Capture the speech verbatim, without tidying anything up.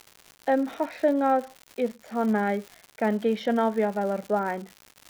Ymhollyngodd i'r tonnau gan geisio nofio fel o'r blaen.